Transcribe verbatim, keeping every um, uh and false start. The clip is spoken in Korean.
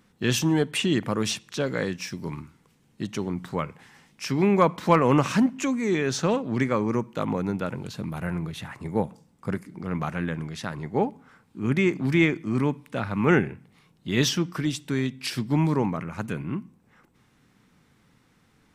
예수님의 피, 바로 십자가의 죽음, 이쪽은 부활. 죽음과 부활 어느 한쪽에 의해서 우리가 의롭다함을 얻는다는 것을 말하는 것이 아니고, 그걸 말하려는 것이 아니고, 우리, 우리의 의롭다함을 예수 그리스도의 죽음으로 말을 하든,